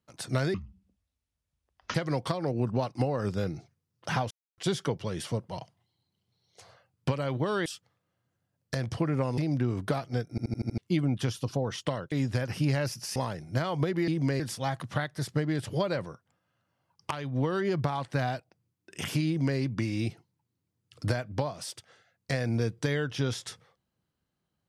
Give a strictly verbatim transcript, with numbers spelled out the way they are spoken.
And I think Kevin O'Connell would want more than how San Francisco plays football. But I worry and put it on the team to have gotten it, even just the four start, that he has its line. Now, maybe he made its lack of practice, maybe it's whatever. I worry about that. He may be that bust, and that they're just